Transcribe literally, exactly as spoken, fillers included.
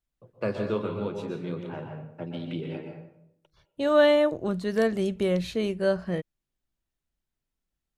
但是都很默契的没有谈谈离别。因为我觉得离别是一个很